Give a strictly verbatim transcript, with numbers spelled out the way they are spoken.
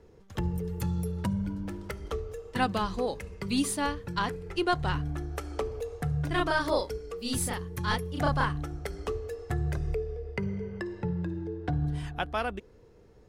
Trabaho, visa at iba pa. Trabaho, visa at iba pa. At para